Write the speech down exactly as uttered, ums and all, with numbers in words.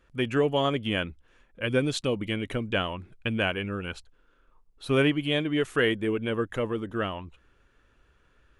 They drove on again, and then the snow began to come down, and that in earnest, so that he began to be afraid they would never cover the ground.